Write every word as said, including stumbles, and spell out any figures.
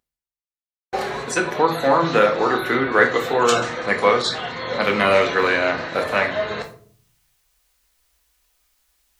Is it poor form to order food right before they close? I didn't know that was really a, a thing.